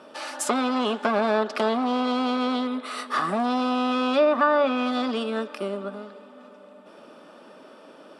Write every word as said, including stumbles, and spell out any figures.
सलीपट गई हाय हाय अली अकबर।